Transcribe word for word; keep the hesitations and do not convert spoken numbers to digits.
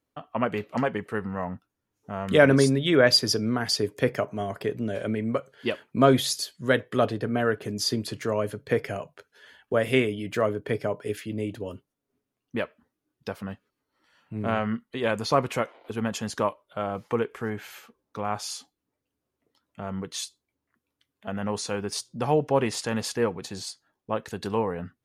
I might be I might be proven wrong. Um, yeah, and I mean, the U S is a massive pickup market, isn't it? I mean, yep. most red-blooded Americans seem to drive a pickup, where here you drive a pickup if you need one. Yep, definitely. Mm. Um, yeah, the Cybertruck, as we mentioned, it's got uh, bulletproof glass, um, which, and then also the the whole body is stainless steel, which is like the DeLorean.